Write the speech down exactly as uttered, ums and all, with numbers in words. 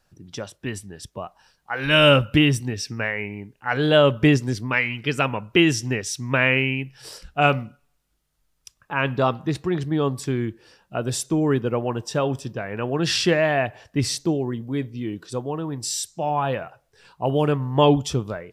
than just business. But I love business, man. I love business, man, because I'm a business, man. Um, and um, this brings me on to uh, the story that I want to tell today. And I want to share this story with you because I want to inspire. I want to motivate.